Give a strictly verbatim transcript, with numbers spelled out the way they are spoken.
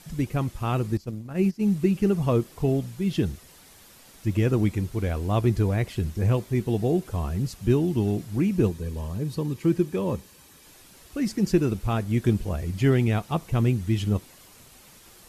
to become part of this amazing beacon of hope called Vision. Together we can put our love into action to help people of all kinds build or rebuild their lives on the truth of God. Please consider the part you can play during our upcoming Vision of